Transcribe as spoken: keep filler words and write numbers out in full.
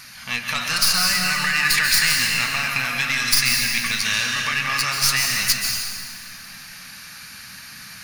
I cut this side and I'm ready to start sanding. And I'm not going to video the sanding because everybody knows how to sand. It's